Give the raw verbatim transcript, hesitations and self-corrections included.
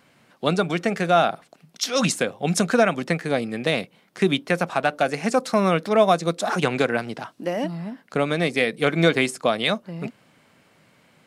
원전 물탱크가 쭉 있어요. 엄청 크다란 물탱크가 있는데 그 밑에서 바닥까지 해저 터널을 뚫어가지고 쫙 연결을 합니다. 네. 그러면은 이제 연결돼 있을 거 아니에요? 네.